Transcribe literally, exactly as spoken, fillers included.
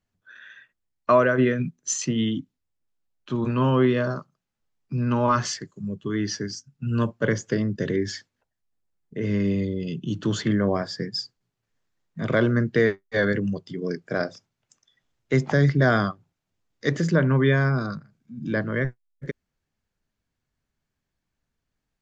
Ahora bien, si tu novia no hace como tú dices, no presta interés, eh, y tú sí lo haces, realmente debe haber un motivo detrás. Esta es la, esta es la novia, la novia